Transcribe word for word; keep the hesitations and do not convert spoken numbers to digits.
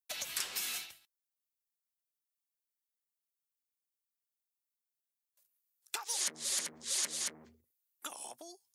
Gobble?